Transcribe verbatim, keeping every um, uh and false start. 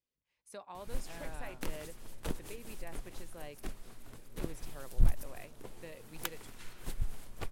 So all those tricks uh. I did with the baby desk, which is like, it was terrible, by the way. The, we did it